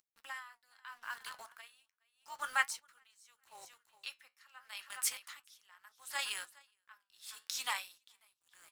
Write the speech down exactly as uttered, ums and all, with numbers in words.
आं आंनि अनगायै गुबुन मानसिफोरनि जिउखौ एफेक्ट खालामनाय मोनसे थांखि लानांगौ जायो। आं एसे गिनाय